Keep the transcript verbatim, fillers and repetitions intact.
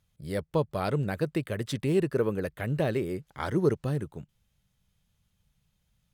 எப்பப் பாரும் நகத்தை கடிச்சுட்டே இருக்கிறவங்கள கண்டாலே அருவருப்பா இருக்கும்.